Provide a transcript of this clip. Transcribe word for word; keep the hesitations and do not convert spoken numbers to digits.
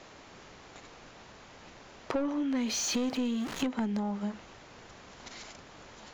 полная серия ивановы